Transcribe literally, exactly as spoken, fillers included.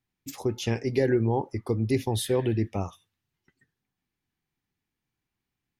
retient également et comme défenseur de départ.